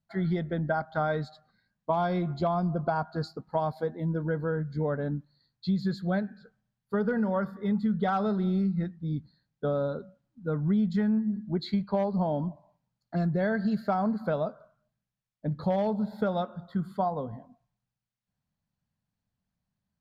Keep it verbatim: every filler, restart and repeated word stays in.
after he had been baptized by John the Baptist, the prophet, in the river Jordan, Jesus went further north into Galilee, the, the, the region which he called home, and there he found Philip and called Philip to follow him.